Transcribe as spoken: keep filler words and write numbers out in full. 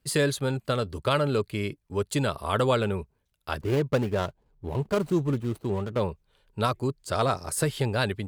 Salesman తన దుకాణంలోకి వచ్చిన ఆడవాళ్ళను అదే పనిగా వంకర చూపులు చూస్తూ ఉండటం నాకు చాలా అసహ్యంగా అనిపించింది.